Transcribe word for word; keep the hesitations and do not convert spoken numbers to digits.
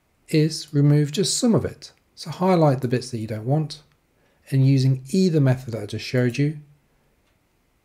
is remove just some of it. So highlight the bits that you don't want, and using either method that I just showed you,